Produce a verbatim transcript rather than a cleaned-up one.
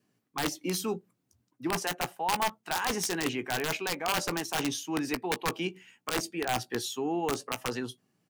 Mas isso, de uma certa forma, traz essa energia, cara. Eu acho legal essa mensagem sua, dizer, pô, eu tô aqui para inspirar as pessoas, para fazer os